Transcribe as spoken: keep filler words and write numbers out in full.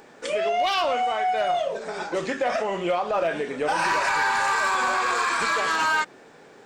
This nigga wildin' right now. Yo, get that for him, yo. I love that nigga, yo. Don't do that for him, yo. Get that.